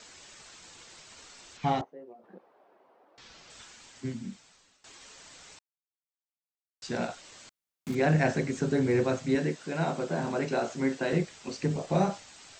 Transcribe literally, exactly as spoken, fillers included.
हाँ सही बात है। हम्म, हम्म। अच्छा यार, ऐसा किस्सा तो मेरे पास भी है। देख ना, पता है हमारे क्लासमेट था एक, उसके पापा